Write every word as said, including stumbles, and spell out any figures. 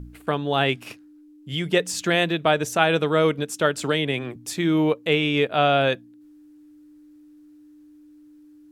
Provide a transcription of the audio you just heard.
from like you get stranded by the side of the road and it starts raining to a uh